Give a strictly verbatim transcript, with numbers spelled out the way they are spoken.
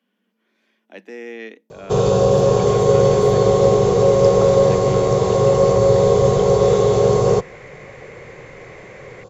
అయితే